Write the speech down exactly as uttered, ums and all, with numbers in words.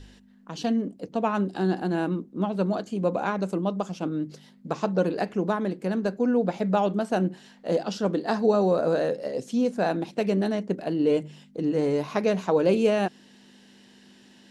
عشان طبعا انا انا معظم وقتي ببقى قاعده في المطبخ عشان بحضر الاكل وبعمل الكلام ده كله، وبحب اقعد مثلا آه، اشرب القهوه و- آه، فيه، فمحتاجه ان انا تبقى ال- الحاجه اللي حواليا